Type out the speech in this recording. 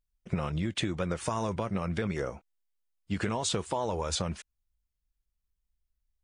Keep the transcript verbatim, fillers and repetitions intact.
on YouTube and the follow button on Vimeo. You can also follow us on